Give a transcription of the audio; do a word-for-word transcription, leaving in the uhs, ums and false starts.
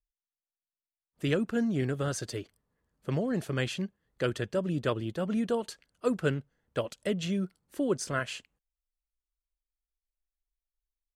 The Open University. For more information, go to www.open.edu forward slash